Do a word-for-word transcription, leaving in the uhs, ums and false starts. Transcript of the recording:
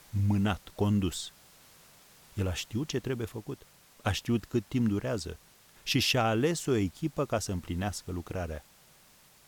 mânat, condus. El a știut ce trebuie făcut, a știut cât timp durează și și-a ales o echipă ca să împlinească lucrarea.